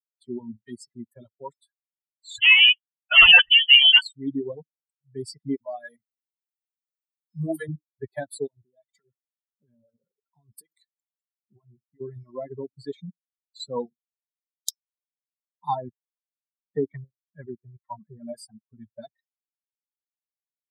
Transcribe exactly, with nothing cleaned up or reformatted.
you will basically teleport. So it's really well, basically by moving the capsule and the reactor uh, on tick when you're in a ragdoll position. So I've taken everything from A L S and put it back.